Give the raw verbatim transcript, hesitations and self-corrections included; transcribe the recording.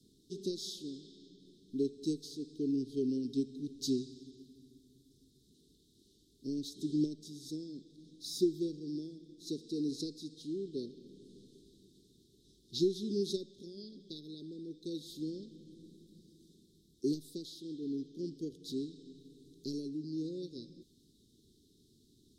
Méditation, le texte que nous venons d'écouter, en stigmatisant sévèrement certaines attitudes, Jésus nous apprend par la même occasion la façon de nous comporter à la lumière